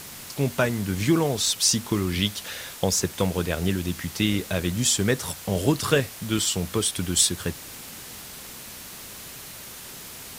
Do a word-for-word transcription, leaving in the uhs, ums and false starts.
campagne de violence psychologique. En septembre dernier, le député avait dû se mettre en retrait de son poste de secrétaire.